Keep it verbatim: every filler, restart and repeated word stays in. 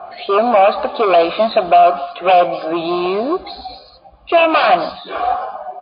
Few more speculations about thread views. Germanus.